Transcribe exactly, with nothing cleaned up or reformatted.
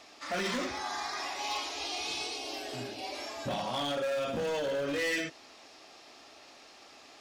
കളിക്കും. പാറ പോലെ